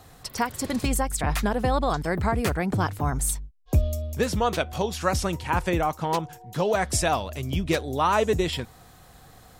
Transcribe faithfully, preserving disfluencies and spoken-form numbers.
Tax, tip, and fees extra. Not available on third-party ordering platforms. This month at post wrestling cafe dot com, go X L and you get live edition.